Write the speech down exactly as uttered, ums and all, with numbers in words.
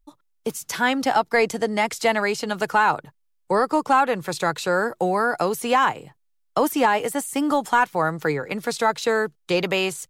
It's time to upgrade to the next generation of the cloud, Oracle Cloud Infrastructure, or O C I. O C I is a single platform for your infrastructure, database,